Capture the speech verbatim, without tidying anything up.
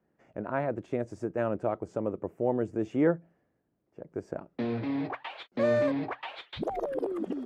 And I had the chance to sit down and talk with some of the performers this year. Check this out.